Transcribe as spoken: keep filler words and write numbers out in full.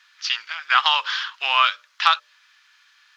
近的。然后我他